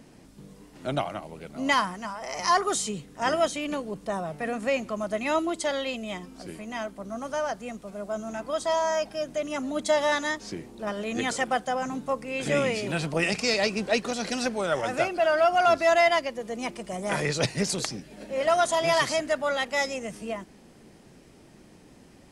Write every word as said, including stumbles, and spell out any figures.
No, no, porque no. No, no, algo sí, algo sí nos gustaba, pero en fin, como teníamos muchas líneas, al sí. final, pues no nos daba tiempo, pero cuando una cosa es que tenías muchas ganas, sí. las líneas se apartaban un poquillo sí, y... Sí, no se podía, es que hay, hay cosas que no se pueden aguantar. En fin, pero luego lo peor era que te tenías que callar. Eso, eso sí. Y luego salía eso la gente sí. por la calle y decía...